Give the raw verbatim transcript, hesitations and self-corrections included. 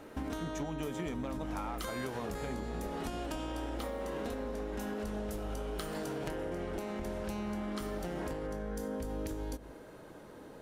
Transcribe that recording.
좀 좋은 점이 웬만한 건 다 가려고 하는 편이고.